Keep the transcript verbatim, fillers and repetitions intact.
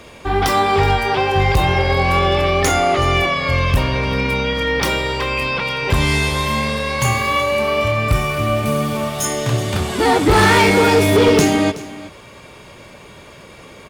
The blind will see.